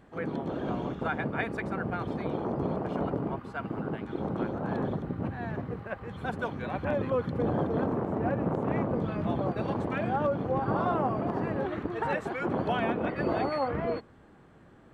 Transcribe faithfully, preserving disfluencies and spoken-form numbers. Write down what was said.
Wait a moment ago. I had, I had six hundred pound steam. I should let the pump seven hundred dang it. That's still good. I've had it. Looks better. See, I didn't see it the last oh, time. It looks smooth? That was wow. Oh, shit. It's that smooth and quiet. I didn't like it.